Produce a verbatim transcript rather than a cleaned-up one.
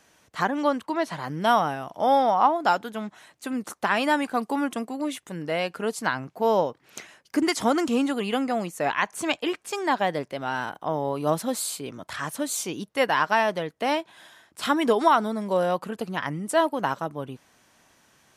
다른 건 꿈에 잘 안 나와요. 어, 아우 나도 좀 좀 다이나믹한 꿈을 좀 꾸고 싶은데 그렇진 않고. 근데 저는 개인적으로 이런 경우 있어요. 아침에 일찍 나가야 될 때 막 어, 여섯 시, 뭐 다섯 시 이때 나가야 될 때 잠이 너무 안 오는 거예요. 그럴 때 그냥 안 자고 나가버리고.